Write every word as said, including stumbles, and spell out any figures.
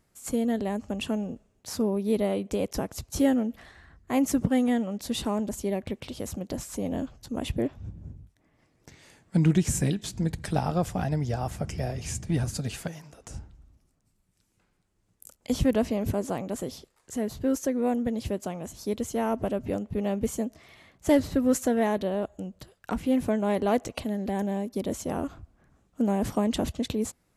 Szene lernt man schon so jede Idee zu akzeptieren und einzubringen und zu schauen, dass jeder glücklich ist mit der Szene zum Beispiel. Wenn du dich selbst mit Clara vor einem Jahr vergleichst, wie hast du dich verändert? Ich würde auf jeden Fall sagen, dass ich selbstbewusster geworden bin. Ich würde sagen, dass ich jedes Jahr bei der Beyond Bühne ein bisschen selbstbewusster werde und auf jeden Fall neue Leute kennenlerne jedes Jahr und neue Freundschaften schließe.